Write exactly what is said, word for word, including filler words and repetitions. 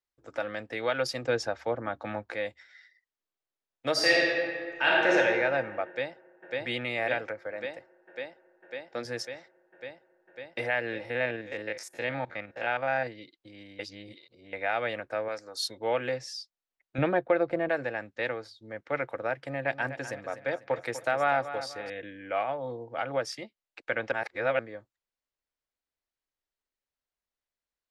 Totalmente, igual lo siento de esa forma, como que no sé, antes de la llegada de Mbappé, Vini era el referente. Entonces, era el era el el extremo que entraba y y y llegaba y anotabas los goles. No me acuerdo quién era el delantero, ¿s me puedes recordar quién era antes de Mbappé? Porque estaba José Lau, algo así, pero entraba quedaba